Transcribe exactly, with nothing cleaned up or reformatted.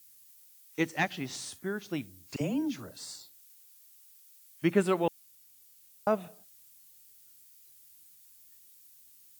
It's actually spiritually dangerous because it will have